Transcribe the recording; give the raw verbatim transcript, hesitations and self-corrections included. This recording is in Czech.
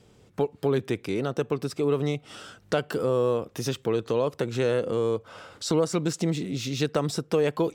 po, politiky na té politické úrovni, tak uh, ty jsi politolog, takže uh, souhlasil bys s tím, že, že tam se to jako